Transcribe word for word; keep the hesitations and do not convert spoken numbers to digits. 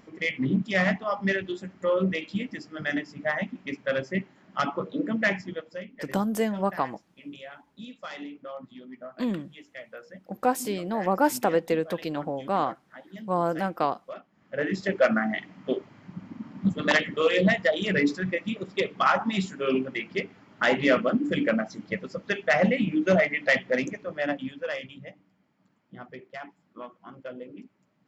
Create नहीं किया है तो आप मेरे दूसरे ट्यूटोरियल देखिए जिसमें मैंने सिखाया है कि किस तरह से आपको इनकम टैक्स की वेबसाइट 断然和かも。うん。お菓子の和菓子食べてる時の方がはなんかरजिस्टर करना है तो उसमें मेरा ट्यूटोरियल है, जाइए रजिस्टर करिए, उसके बाद में इस ट्यूटोरियल को देखिए आईडी वन फिल करना सीखिए। तो सबसे पहले यूजर आईडी टाइप करेंगे तो मेरा यूजर आईडी है, यहाँ पे कैप्स लॉक ऑन कर लेंगे